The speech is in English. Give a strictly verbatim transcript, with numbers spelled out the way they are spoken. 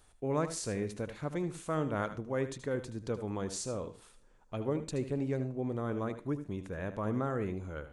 All I say is that having found out the way to go to the devil myself, I won't take any young woman I like with me there by marrying her.